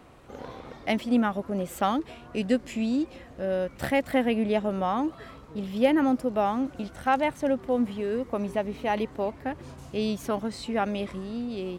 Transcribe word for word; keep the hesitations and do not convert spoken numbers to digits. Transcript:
infiniment reconnaissants. Et depuis, euh, très très régulièrement, ils viennent à Montauban, ils traversent le pont vieux, comme ils avaient fait à l'époque, et ils sont reçus en mairie. Et